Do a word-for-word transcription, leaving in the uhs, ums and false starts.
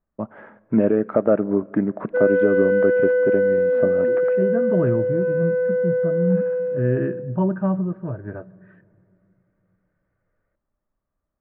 Ama nereye kadar bu günü kurtaracağız onu da kestiremiyor insan artık. Şeyden dolayı oluyor. Bizim Türk insanının e, balık hafızası var biraz.